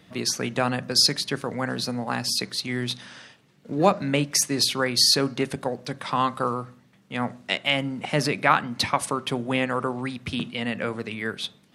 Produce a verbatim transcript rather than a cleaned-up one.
Obviously done it, but six different winners in the last six years. What makes this race so difficult to conquer, you know, and has it gotten tougher to win or to repeat in it over the years?